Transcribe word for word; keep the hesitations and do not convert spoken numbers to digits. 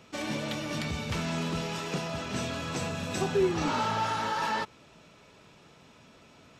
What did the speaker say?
Puppy.